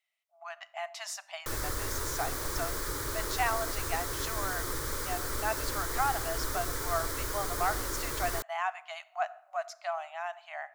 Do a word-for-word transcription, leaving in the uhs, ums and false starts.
would anticipate in a business cycle. So it's been challenging, I'm sure, you know, not just for economists, but for people in the markets too, trying to navigate what, what's going on here.